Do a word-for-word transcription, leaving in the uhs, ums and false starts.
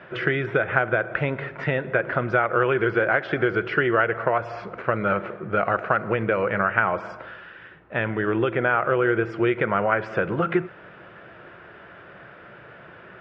Trees that have that pink tint that comes out early. There's a, actually there's a tree right across from the, the our front window in our house. And we were looking out earlier this week and my wife said, look at